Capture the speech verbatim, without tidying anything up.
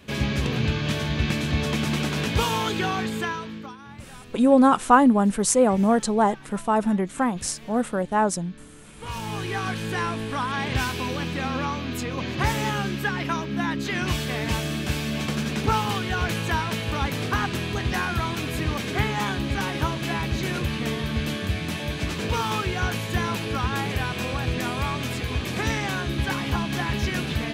But you will not find one for sale nor to let for five hundred francs, or for a thousand. Pull yourself right up with your own two hands, I hope that you can. Pull yourself right up with your own two hands, I hope that you can. Pull yourself right up with your own two hands, I hope that you can.